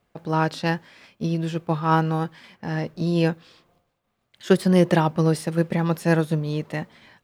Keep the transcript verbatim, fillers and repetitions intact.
плаче, і їй дуже погано, е, і щось у неї трапилося, ви прямо це розумієте.